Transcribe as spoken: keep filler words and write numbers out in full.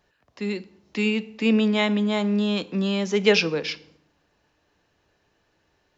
Ты, ты, ты меня, меня не, не задерживаешь.